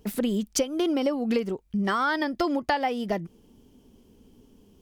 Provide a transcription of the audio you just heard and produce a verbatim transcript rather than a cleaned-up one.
Referee ಚೆಂಡಿನ್ ಮೇಲೆ ಉಗುಳಿದ್ರು. ನಾನಂತೂ ಮುಟ್ಟಲ್ಲ ಈಗ.